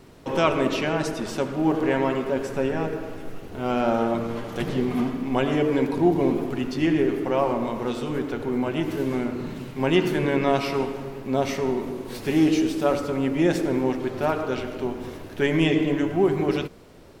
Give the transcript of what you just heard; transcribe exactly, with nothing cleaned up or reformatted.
В алтарной части собор, прямо они так стоят, э, таким молебным кругом в пределе правом образует такую молитвенную, молитвенную нашу, нашу встречу с Царством Небесным, может быть так, даже кто, кто имеет к ним любовь, может